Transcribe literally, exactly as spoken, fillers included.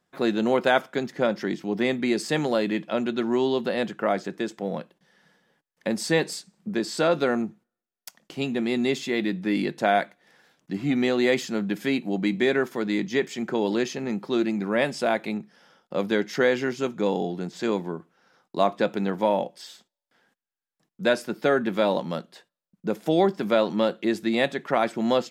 The North African countries will then be assimilated under the rule of the Antichrist at this point. And since the southern kingdom initiated the attack, the humiliation of defeat will be bitter for the Egyptian coalition, including the ransacking of their treasures of gold and silver locked up in their vaults. That's the third development. The fourth development is the Antichrist will must